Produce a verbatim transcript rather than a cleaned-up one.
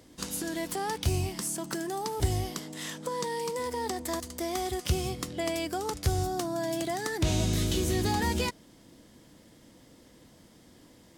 釣れた規則の上笑いながら立ってる綺麗事はいらねえ傷だらけ